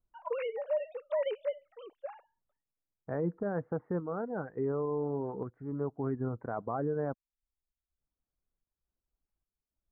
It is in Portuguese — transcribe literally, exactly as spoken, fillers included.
É, então, essa semana eu, eu tive meu corrido no trabalho, né?